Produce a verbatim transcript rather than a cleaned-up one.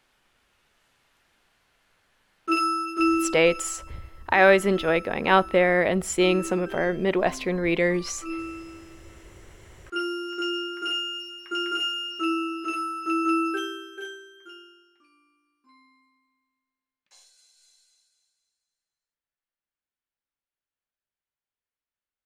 States. I always enjoy going out there and seeing some of our Midwestern readers.